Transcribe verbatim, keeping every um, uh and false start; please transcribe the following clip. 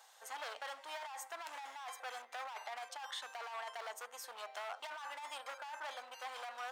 झाले, परंतु या रास्त मागण्यांना आजपर्यंत वाटाण्याच्या अक्षता लावण्यात आल्याचं दिसून येतं. या मागण्या दीर्घकाळ प्रलंबित राहिल्यामुळे